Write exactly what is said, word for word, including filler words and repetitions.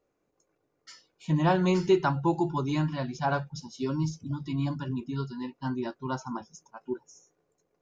Generalmente tampoco podían realizar acusaciones y no tenían permitido tener candidaturas a magistraturas.